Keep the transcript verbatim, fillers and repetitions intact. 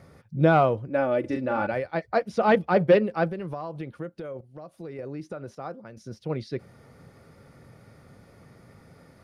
No, no, I did not. I, I, I so I've, I've been, I've been involved in crypto roughly, at least on the sidelines, since twenty sixteen.